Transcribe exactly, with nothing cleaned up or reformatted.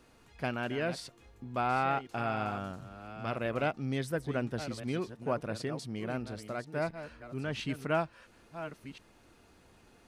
Canàries va, uh, va rebre més de quaranta-sis mil quatre-cents migrants. Es tracta d'una xifra